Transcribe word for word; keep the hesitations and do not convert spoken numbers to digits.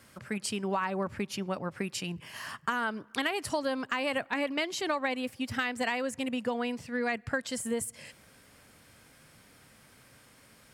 we're preaching, why we're preaching what we're preaching. Um, and I had told him, I had I had mentioned already a few times that I was going to be going through, I'd purchased this